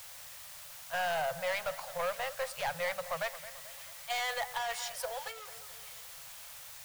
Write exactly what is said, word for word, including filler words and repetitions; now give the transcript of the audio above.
uh, Mary McCormick, or, yeah, Mary McCormick, and uh, she's only